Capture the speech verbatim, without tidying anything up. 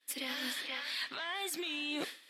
Возьми